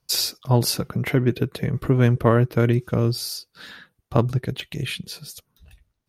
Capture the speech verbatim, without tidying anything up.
This also contributed to improving Puerto Rico's public education system.